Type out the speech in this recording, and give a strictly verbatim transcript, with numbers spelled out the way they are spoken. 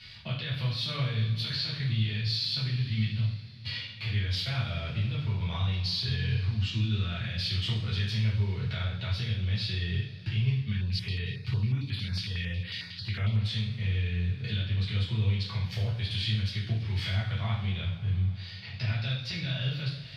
Og derfor så, så, så, kan vi, så vil det blive mindre. Kan det være svært at ændre på, hvor meget ens øh, hus udleder af C O to? Altså jeg tænker på, at der, der er sikkert en masse penge, man skal punge ud, hvis man skal, skal gøre nogle ting. Øh, eller det er måske også gå ud over ens komfort, hvis du siger, at man skal bo på færre kvadratmeter. Øh, der, der er ting, der er adfærds.